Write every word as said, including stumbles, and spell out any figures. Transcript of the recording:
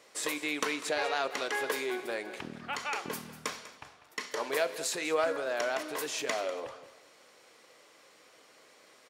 C D retail outlet for the evening. And we hope to see you over there after the show.